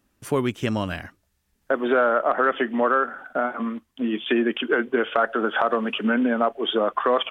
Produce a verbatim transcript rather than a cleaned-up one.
before we came on air? It was a, a horrific murder. Um, you see the, the effect it has had on the community, and that was uh, crossed